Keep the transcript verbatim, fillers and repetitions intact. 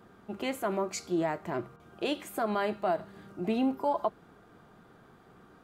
के समक्ष किया था। एक समय पर भीम को